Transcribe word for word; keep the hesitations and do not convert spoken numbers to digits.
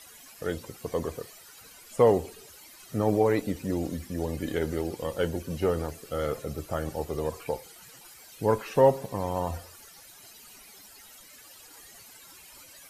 registered photographers. So no worry if you if you won't be able uh, able to join us uh, at the time of the workshop. Workshop uh,